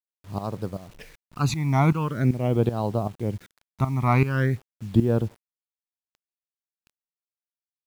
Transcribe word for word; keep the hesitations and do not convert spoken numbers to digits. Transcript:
harde werk. As jy nou daar inry by die Heldeakker, dan ry jy deur